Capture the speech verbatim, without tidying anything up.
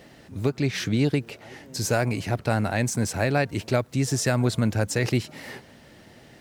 Wirklich schwierig zu sagen, ich habe da ein einzelnes Highlight. Ich glaube, dieses Jahr muss man tatsächlich